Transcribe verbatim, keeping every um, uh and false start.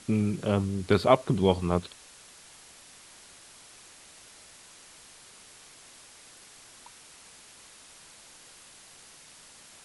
ähm, das abgebrochen hat.